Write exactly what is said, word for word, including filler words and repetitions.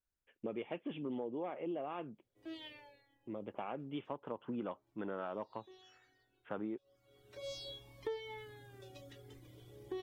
ما بيحسش بالموضوع الا بعد ما بتعدي فتره طويله من العلاقه. فبي